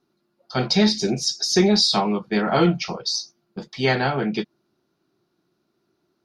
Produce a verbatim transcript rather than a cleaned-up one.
Contestants sing a song of their own choice, with piano and guitar.